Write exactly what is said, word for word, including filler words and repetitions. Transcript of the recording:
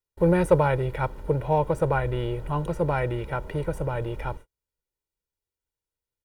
คุณแม่สบายดีครับคุณพ่อก็สบายดีน้องก็สบายดีครับพี่ก็สบายดีครับ